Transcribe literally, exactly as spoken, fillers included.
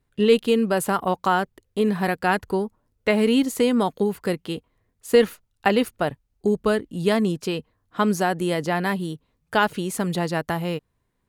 لیکن بسا اوقات ان حرکات کو تحریر سے موقوف کرکے صرف الف پر اوپر یا نیچے ھمزہ دیا جانا ہی کافی سمجھا جاتا ہے ۔